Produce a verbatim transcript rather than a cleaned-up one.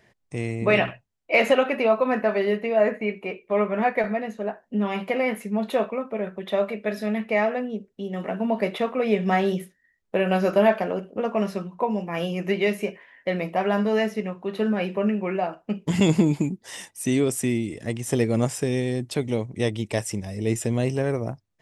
Eh, Bueno, eso es lo que te iba a comentar, pero yo te iba a decir que por lo menos acá en Venezuela no es que le decimos choclo, pero he escuchado que hay personas que hablan y, y nombran como que choclo y es maíz, pero nosotros acá lo, lo conocemos como maíz. Entonces yo decía, él me está hablando de eso y no escucho el maíz por ningún lado. Sí, o sí, aquí se le conoce choclo y aquí casi nadie le dice maíz, la verdad.